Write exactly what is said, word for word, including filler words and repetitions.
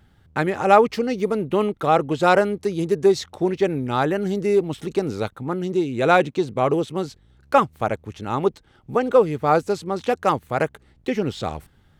امہِ علاوٕ چھُنہٕ یِمَن دۄن کارگُزارن تہٕ یِہنٛدِ دٔسۍ خوٗنہٕ چین نالین ہٕنٛدِ مُسلِکیٚن زخمن ہِنٛدِ یلاج کِس باڈوَس منٛز کانٛہہ فرق وٕچھنہٕ آمٕژ، وۄنۍ گوٚو حِفاظتس منٛز چھا کانٛہہ فرق تہِ چھُنہٕ صاف۔